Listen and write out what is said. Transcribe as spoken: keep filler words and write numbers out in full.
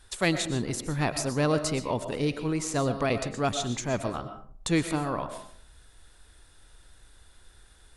Frenchman is perhaps a relative of the equally celebrated Russian traveller Tufarov.